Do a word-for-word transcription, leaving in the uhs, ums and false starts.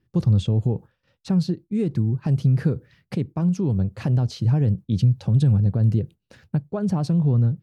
不同的收获，像是阅读和听课可以帮助我们看到其他人已经统整完的观点，那观察生活呢，